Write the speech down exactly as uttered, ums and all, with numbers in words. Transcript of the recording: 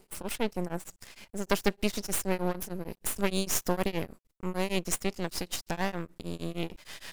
слушаете нас, за то, что пишете свои отзывы, свои истории. Мы действительно все читаем, и